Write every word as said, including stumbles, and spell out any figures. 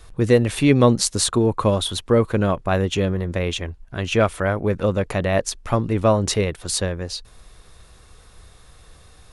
Within a few months, the school course was broken up by the German invasion, and Joffre, with other cadets, promptly volunteered for service.